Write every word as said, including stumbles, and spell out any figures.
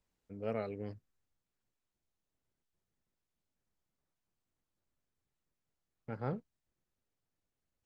Ver algo. Ajá.